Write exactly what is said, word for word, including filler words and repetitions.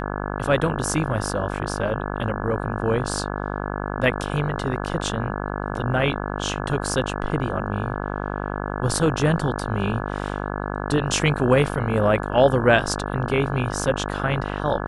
"If I don't deceive myself," she said, in a broken voice, "that came into the kitchen the night she took such pity on me, was so gentle to me, didn't shrink away from me like all the rest, and gave me such kind help